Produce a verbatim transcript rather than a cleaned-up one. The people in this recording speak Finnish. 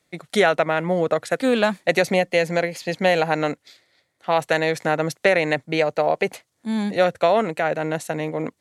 kieltämään muutokset. Kyllä. Että jos miettii esimerkiksi, siis meillähän on haasteena just nämä tämmöiset perinnebiotoopit, mm. jotka on käytännössä niin kuin